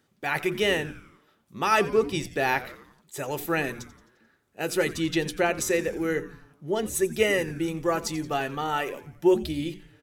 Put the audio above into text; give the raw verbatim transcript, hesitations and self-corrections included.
Back again. MyBookie's back. Tell a friend. That's right, D Js. Proud to say that we're once again being brought to you by MyBookie.